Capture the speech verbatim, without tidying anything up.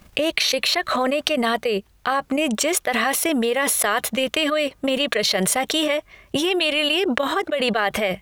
एक शिक्षक होने के नाते आपने जिस तरह से मेरा साथ देते हुए मेरी प्रशंसा की है, ये मेरे लिए बहुत बड़ी बात है।